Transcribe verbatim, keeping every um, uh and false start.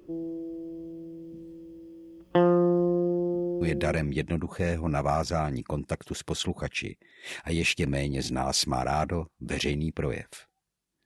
Je darem jednoduchého navázání kontaktu s posluchači a ještě méně z nás má rádo veřejný projev.